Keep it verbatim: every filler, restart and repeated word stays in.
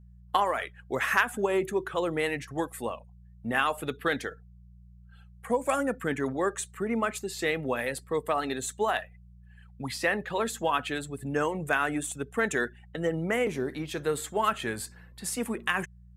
All right, we're halfway to a color-managed workflow. Now for the printer. Profiling a printer works pretty much the same way as profiling a display. We send color swatches with known values to the printer and then measure each of those swatches to see if we actually